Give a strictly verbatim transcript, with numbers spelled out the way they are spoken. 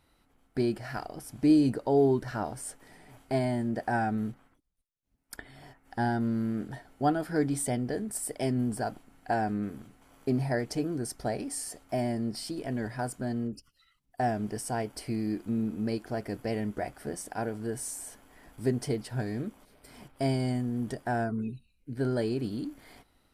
big house, big old house, and um, um, one of her descendants ends up um, inheriting this place, and she and her husband um, decide to m- make like a bed and breakfast out of this vintage home. And um, the lady